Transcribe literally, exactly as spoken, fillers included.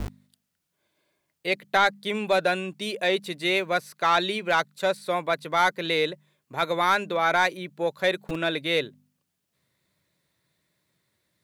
एकटा किंवदन्ती अछि जे वशकाली राक्षससँ बचबाक लेल भगवान द्वारा ई पोखरि खुनल गेल।